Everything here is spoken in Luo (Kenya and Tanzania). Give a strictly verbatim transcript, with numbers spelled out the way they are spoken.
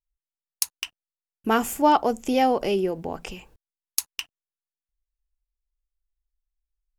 Mafua othiewo ei oboke